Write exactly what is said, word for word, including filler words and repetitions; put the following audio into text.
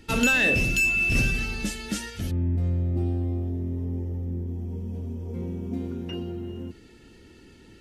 सामना है।